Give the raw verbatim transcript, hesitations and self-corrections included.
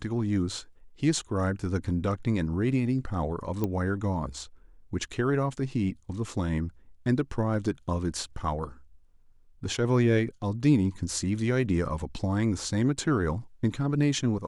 practical use he ascribed to the conducting and radiating power of the wire gauze, which carried off the heat of the flame and deprived it of its power. The Chevalier Aldini conceived the idea of applying the same material in combination with